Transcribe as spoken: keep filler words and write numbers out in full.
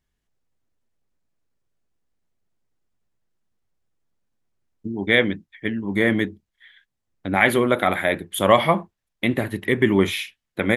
حلو جامد، حلو جامد. انا عايز اقول لك على حاجه بصراحه. انت هتتقبل وش تمام.